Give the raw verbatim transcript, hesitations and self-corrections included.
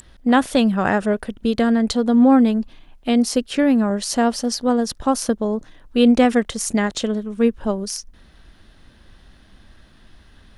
Nothing, however, could be done until the morning, and securing ourselves as well as possible, we endeavored to snatch a little repose.